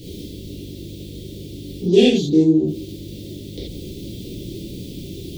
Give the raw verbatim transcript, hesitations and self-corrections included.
Я жду.